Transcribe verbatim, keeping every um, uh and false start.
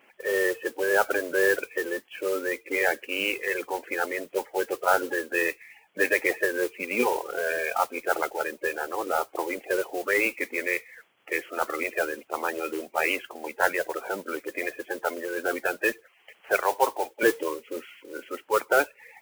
eh, se puede aprender el hecho de que aquí el confinamiento fue total desde, desde que se decidió eh, aplicar la cuarentena, ¿no? La provincia de Hubei, que tiene que es una provincia del tamaño de un país como Italia, por ejemplo, y que tiene sesenta millones de habitantes, cerró por completo sus, sus puertas